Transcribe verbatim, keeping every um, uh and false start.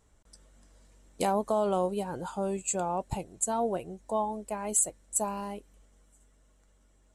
有個老人去左坪洲永光街食齋